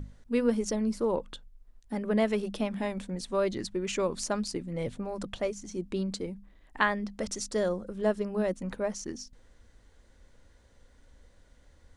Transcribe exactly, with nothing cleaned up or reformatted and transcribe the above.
We were his only thought, and whenever he came home from his voyages we were sure of some souvenir from all the places he had been to, and, better still, of loving words and caresses.